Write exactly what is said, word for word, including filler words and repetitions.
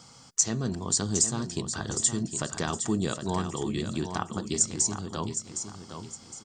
請問我想去沙田牌樓村佛教般若安老院要搭乜嘢車先去到？